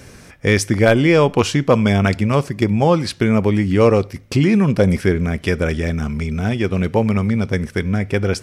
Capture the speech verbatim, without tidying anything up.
Ε, στη Γαλλία, όπως είπαμε, ανακοινώθηκε μόλις πριν από λίγη ώρα ότι κλείνουν τα νυχτερινά κέντρα για ένα μήνα. Για τον επόμενο μήνα τα νυχτερινά κέντρα